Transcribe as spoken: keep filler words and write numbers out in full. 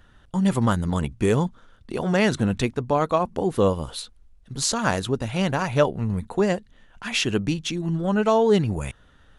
Oh, never mind the money, Bill. The old man's going to take the bark off both of us. And besides, with the hand I helped when we quit, I should have beat you and won it all anyway.